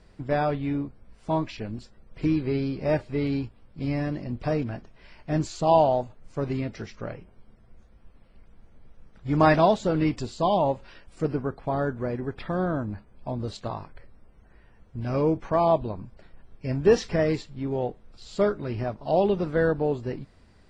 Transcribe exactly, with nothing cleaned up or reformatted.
value functions, P V, F V, N, and payment, and solve for the interest rate. You might also need to solve for the required rate of return on the stock. No problem. In this case, you will certainly have all of the variables that